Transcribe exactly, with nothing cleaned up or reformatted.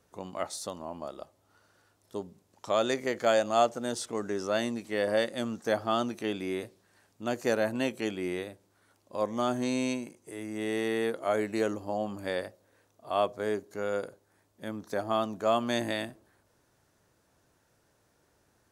कुम अहसन अमला। तो खालिक कायनात ने इसको डिज़ाइन किया है इम्तिहान के लिए, न कि रहने के लिए, और ना ही ये आइडियल होम है। आप एक इम्तिहान गाह में हैं